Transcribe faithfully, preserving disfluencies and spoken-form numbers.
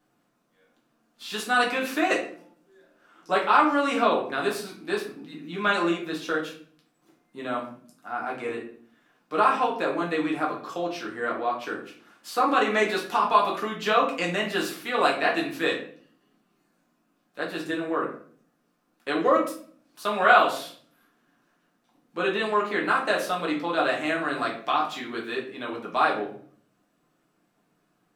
It's just not a good fit. Like, I really hope, now this is, this, you might leave this church, you know, I, I get it. But I hope that one day we'd have a culture here at Walk Church. Somebody may just pop off a crude joke and then just feel like that didn't fit. That just didn't work. It worked somewhere else, but it didn't work here. Not that somebody pulled out a hammer and like bopped you with it, you know, with the Bible.